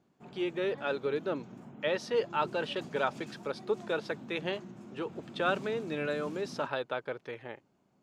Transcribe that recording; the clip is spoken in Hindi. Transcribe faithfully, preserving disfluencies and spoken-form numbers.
किए गए एल्गोरिदम ऐसे आकर्षक ग्राफिक्स प्रस्तुत कर सकते हैं जो उपचार में निर्णयों में सहायता करते हैं।